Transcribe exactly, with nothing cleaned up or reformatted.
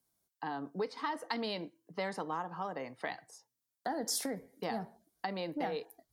um, which has, I mean, there's a lot of holiday in France. Oh, it's true. Yeah. yeah. I mean, they, yeah.